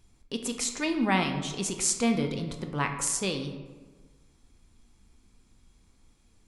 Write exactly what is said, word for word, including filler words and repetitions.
Its extreme range is extended into the Black Sea.